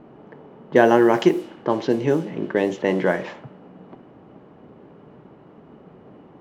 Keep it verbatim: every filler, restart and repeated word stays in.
Jalan Rakit Thomson Hill and Grandstand Drive